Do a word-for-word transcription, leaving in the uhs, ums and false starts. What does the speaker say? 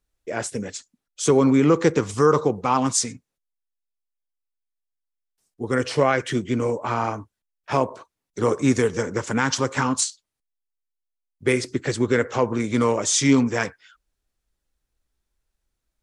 estimate. So when we look at the vertical balancing, we're going to try to, you know, um, help, you know, either the, the financial accounts base, because we're going to probably, you know, assume that